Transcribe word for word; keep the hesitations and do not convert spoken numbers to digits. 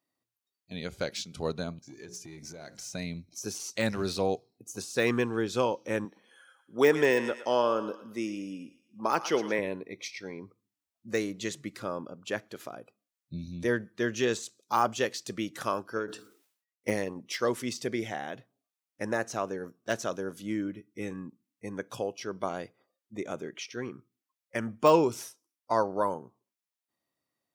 any affection toward them. It's the exact same it's the, end result. It's the same end result. And women on the macho man extreme, they just become objectified. Mm-hmm. They're they're just objects to be conquered and trophies to be had, and that's how they're that's how they're viewed in in the culture by the other extreme. And both are wrong.